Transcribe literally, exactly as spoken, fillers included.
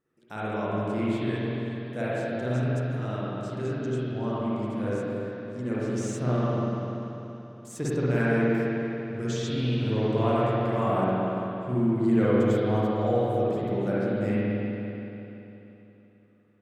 out of obligation, that he doesn't um, he doesn't just want me because, you know, he's some systematic machine, robotic God who, you know, just wants all of the people that he made.